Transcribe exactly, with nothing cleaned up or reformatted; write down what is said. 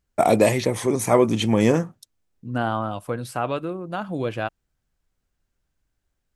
A D R já foi no sábado de manhã? Não, não, foi no sábado na rua já.